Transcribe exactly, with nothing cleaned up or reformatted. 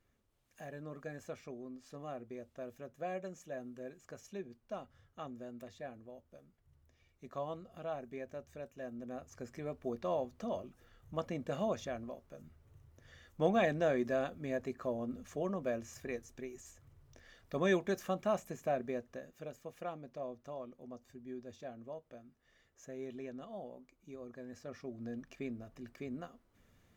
är en organisation som arbetar för att världens länder ska sluta använda kärnvapen. I C A N har arbetat för att länderna ska skriva på ett avtal om att inte ha kärnvapen. Många är nöjda med att I C A N får Nobels fredspris. De har gjort ett fantastiskt arbete för att få fram ett avtal om att förbjuda kärnvapen, säger Lena Ag i organisationen Kvinna till kvinna.